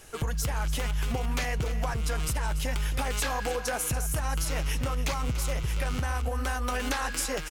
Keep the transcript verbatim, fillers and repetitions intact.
얼굴은 착해 몸매도 완전 착해 파헤쳐보자 샅샅이 넌 광채가 나고 난 널 낳지